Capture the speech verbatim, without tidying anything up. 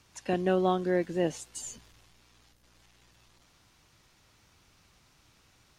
Alaska no longer exists.